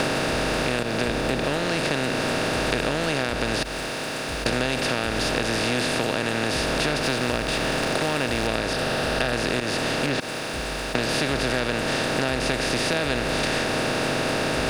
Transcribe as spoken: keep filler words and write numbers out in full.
and it, it only can, it only happens as many times as is useful, and in this just as much quantity-wise as is useful. In the Secrets of Heaven nine sixty-seven,